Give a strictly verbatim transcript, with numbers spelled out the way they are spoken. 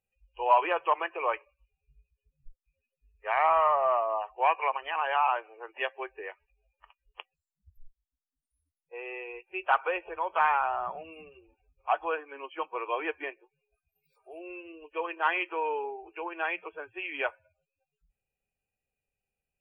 Todavía actualmente lo hay. Ya a las cuatro de la mañana ya se sentía fuerte ya. Eh, sí, tal vez se nota un algo de disminución, pero todavía es viento. Un llovinadito, un llovinadito sencillo ya.